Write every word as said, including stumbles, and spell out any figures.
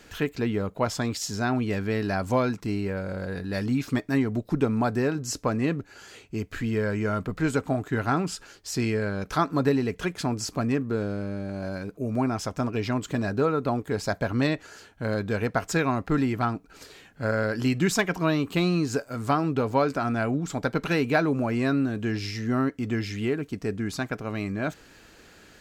Là, il y a quoi, cinq six ans, où il y avait la Volt et euh, la Leaf. Maintenant, il y a beaucoup de modèles disponibles et puis euh, il y a un peu plus de concurrence. C'est euh, trente modèles électriques qui sont disponibles euh, au moins dans certaines régions du Canada. Là, donc, ça permet euh, de répartir un peu les ventes. Euh, les deux cent quatre-vingt-quinze ventes de Volt en août sont à peu près égales aux moyennes de juin et de juillet, là, qui étaient deux cent quatre-vingt-neuf.